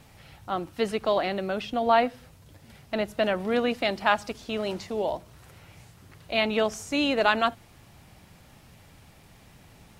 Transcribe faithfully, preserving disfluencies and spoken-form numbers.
um, physical and emotional life. And it's been a really fantastic healing tool. And you'll see that I'm not